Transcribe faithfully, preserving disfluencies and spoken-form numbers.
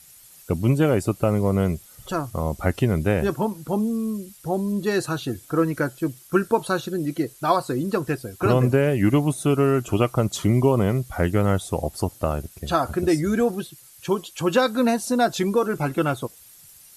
그러니까 문제가 있었다는 거는 자, 어, 밝히는데 범, 범, 범죄 사실, 그러니까 좀 불법 사실은 이렇게 나왔어요. 인정됐어요. 그런데, 그런데 유료 부스를 조작한 증거는 발견할 수 없었다. 이렇게. 자, 밝혔어요. 근데 유료 부스 조, 조작은 했으나 증거를 발견할 수 없.